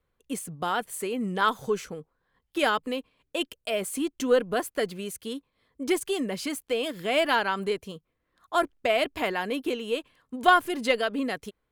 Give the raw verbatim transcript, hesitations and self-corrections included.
اس بات سے ناخوش ہوں کہ آپ نے ایک ایسی ٹور بس تجویز کی جس کی نشستیں غیر آرام دہ تھیں اور پیر پھیلانے کے لیے وافر جگہ بھی نہ تھی۔